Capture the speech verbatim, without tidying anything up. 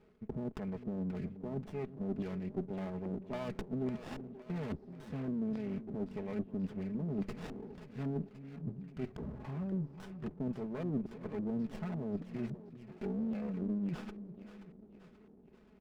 Can the family budget, maybe I need to borrow a job. I mean, there are so many calculations we make. And because the frontal lobes of a young child is very